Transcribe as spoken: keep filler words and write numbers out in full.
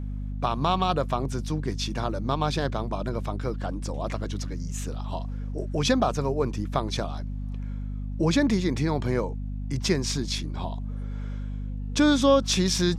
把妈妈的房子租给其他人，妈妈现在想把那个房客赶走啊，大概就这个意思了哈。我我先把这个问题放下来，我先提醒听众朋友一件事情哈，就是说其实